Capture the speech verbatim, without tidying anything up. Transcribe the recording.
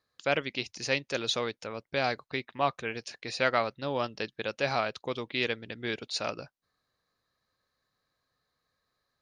Värvikihti seintele soovitavad peaaegu kõik maaklerid, kes jagavad nõuandeid, mida teha, et kodu kiiremini müüdud saada.